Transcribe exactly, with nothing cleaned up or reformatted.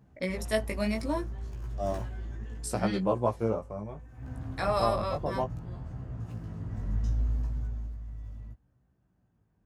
اللي بتلات جون يطلع. اه بس احنا بنبقى اربع فرق فاهمه. اه اه اه